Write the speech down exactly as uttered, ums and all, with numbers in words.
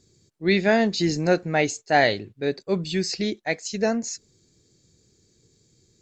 Revenge is not my style, but obviously accidents?